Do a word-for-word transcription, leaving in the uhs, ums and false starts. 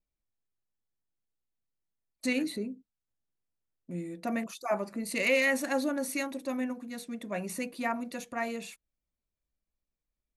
Sim, sim. Eu também gostava de conhecer. É, essa- a zona centro também não conheço muito bem. E sei que há muitas praias